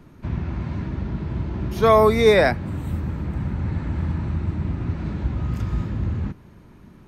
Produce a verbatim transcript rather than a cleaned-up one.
So yeah.